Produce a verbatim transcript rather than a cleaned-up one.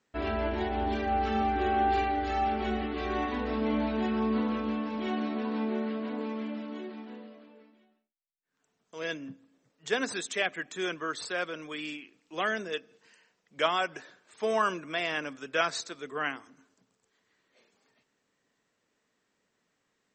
Well, in Genesis chapter two and verse seven, we learn that God formed man of the dust of the ground.